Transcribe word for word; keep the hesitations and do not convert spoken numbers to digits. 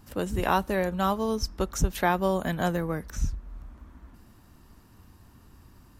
was the author of novels, books of travel, and other works.